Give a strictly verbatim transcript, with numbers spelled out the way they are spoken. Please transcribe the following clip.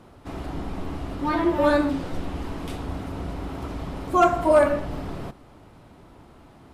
One, one. Four, four.